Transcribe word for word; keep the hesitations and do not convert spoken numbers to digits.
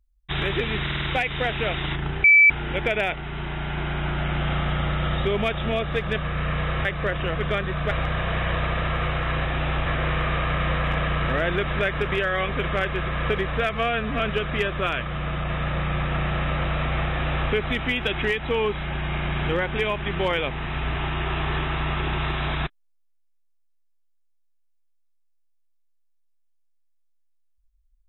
This is the spike pressure. Look at that. So much more significant spike pressure. Click on the spike. Alright, looks like to be around thirty-five to thirty-seven hundred P S I. fifty feet at three toes directly off the boiler.